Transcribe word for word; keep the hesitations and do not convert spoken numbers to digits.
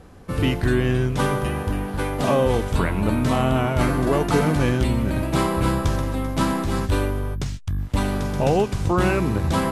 He grinned. Oh, friend of mine, welcome in. Old friend.